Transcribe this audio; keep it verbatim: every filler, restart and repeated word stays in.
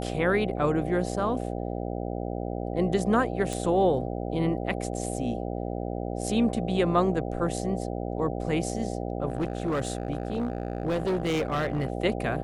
carried out of yourself? And does not your soul, in an ecstasy, seem to be among the persons or places of which you are speaking, whether they are in Ithaca